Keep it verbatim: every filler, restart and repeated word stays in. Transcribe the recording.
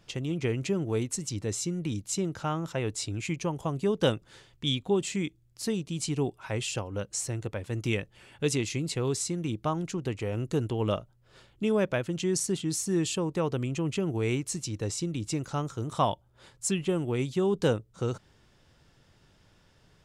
成年人认为自己的心理健康还有情绪状况优等，比过去最低纪录还少了三个百分点，而且寻求心理帮助的人更多了。另外 百分之四十四 受调的民众认为自己的心理健康很好，自认为优等和